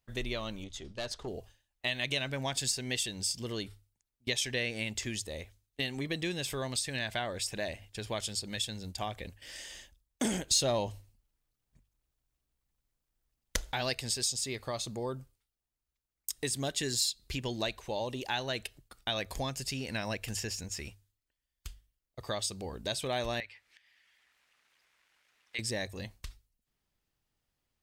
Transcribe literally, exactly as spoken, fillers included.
video on YouTube. That's cool. And again, I've been watching submissions literally yesterday and Tuesday. And we've been doing this for almost two and a half hours today, just watching submissions and talking. So I like consistency across the board. As much as people like quality, I like I like quantity and I like consistency across the board. That's what I like. Exactly.